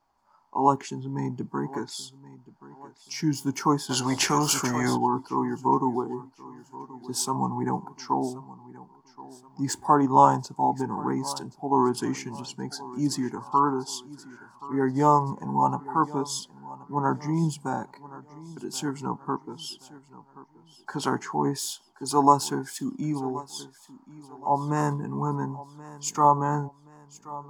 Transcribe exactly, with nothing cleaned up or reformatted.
Elections made to break us. Choose the choices we chose for you, or throw your vote away to someone we don't control. These party lines have all been erased, and polarization just makes it easier to hurt us. We are young and want a purpose. We want our dreams back, but it serves no purpose. Because our choice is the lesser of two evils. All men and women, straw men,